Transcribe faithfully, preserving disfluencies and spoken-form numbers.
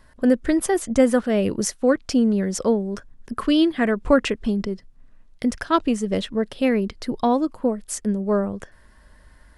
When the Princess Désirée was fourteen years old, the queen had her portrait painted, and copies of it were carried to all the courts in the world.